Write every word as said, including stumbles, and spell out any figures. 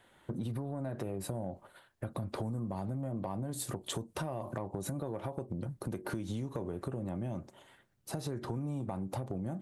이 부분에 대해서 약간 돈은 많으면 많을수록 좋다라고 생각을 하거든요. 근데 그 이유가 왜 그러냐면 사실 돈이 많다 보면